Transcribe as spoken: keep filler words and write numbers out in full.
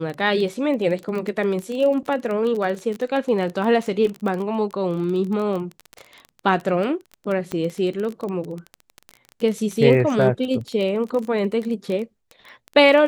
la calle, ¿sí me entiendes? Como que también sigue un patrón, igual siento que al final todas las series van como con un mismo patrón, por así decirlo, como que sí siguen como un Exacto. cliché, un componente cliché, pero